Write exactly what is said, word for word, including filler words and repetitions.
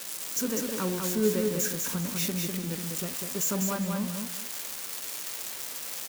so that I will feel that there's a connection between them, like there's someone, you know,